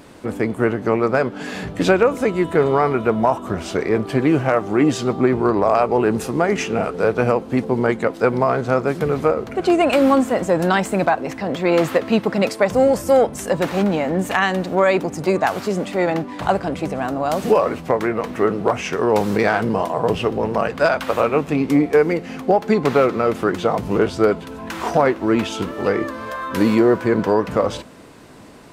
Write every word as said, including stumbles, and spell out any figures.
I think critical of them, because I don't think you can run a democracy until you have reasonably reliable information out there to help people make up their minds how they're going to vote. But do you think, in one sense, though, the nice thing about this country is that people can express all sorts of opinions, and we're able to do that, which isn't true in other countries around the world? Well, it's probably not true in Russia or Myanmar or someone like that, but I don't think you, I mean, what people don't know, for example, is that quite recently the European broadcast